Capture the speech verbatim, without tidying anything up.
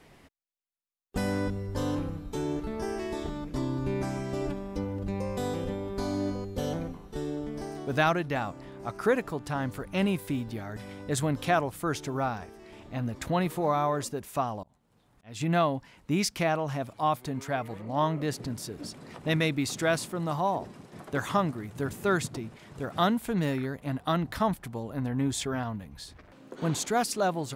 Without a doubt, a critical time for any feed yard is when cattle first arrive and the twenty-four hours that follow. As you know, these cattle have often traveled long distances. They may be stressed from the haul. They're hungry, they're thirsty, they're unfamiliar and uncomfortable in their new surroundings. When stress levels